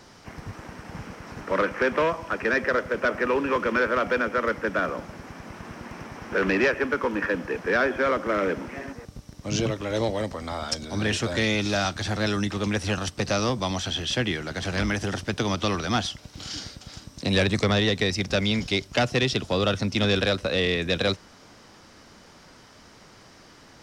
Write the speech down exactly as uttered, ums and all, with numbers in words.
Por respeto a quien hay que respetar, que es lo único que merece la pena ser respetado. Pero me iría siempre con mi gente, pero ya eso ya lo aclararemos. Pues si lo aclaremos, bueno, pues nada. Hombre, eso que la Casa Real lo único que merece ser respetado, vamos a ser serios. La Casa Real merece el respeto como todos los demás. En el Atlético de Madrid hay que decir también que Cáceres, el jugador argentino del Real... Eh, del Real